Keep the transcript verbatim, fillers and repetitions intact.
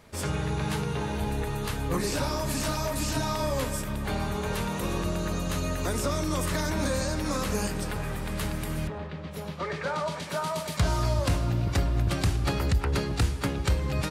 Und ich lauf, ich lauf, ich lauf. Ein Sonnenaufgang, der immer bleibt. Und ich lauf, ich lauf, ich lauf.